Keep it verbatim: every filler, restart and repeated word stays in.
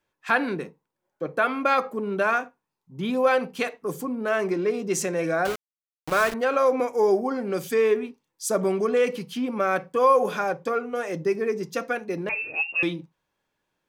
hande to Tambacounda diwan keɗɗo funnange leydi Sénégal ma nyalawma o wulno fewi sabu nguleki kima tow ha tolno e degreji capanɗe nayi